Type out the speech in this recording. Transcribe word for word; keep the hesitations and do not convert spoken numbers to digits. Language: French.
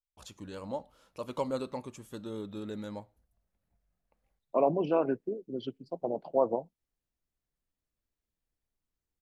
particulièrement. Ça fait combien de temps que tu fais de, de l'M M A? Alors moi, j'ai arrêté, mais j'ai fait ça pendant trois ans.